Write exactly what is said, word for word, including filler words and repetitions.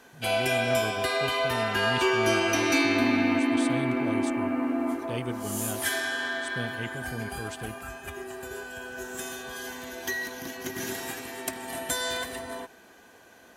Now, you'll remember the fourteen missionaries was the same place where David Burnett spent April twenty-first,